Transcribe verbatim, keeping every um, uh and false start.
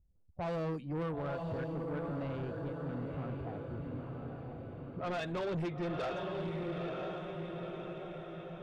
follow your work, where can, where can they get in contact with you? I'm at Nolan Higdon dot com.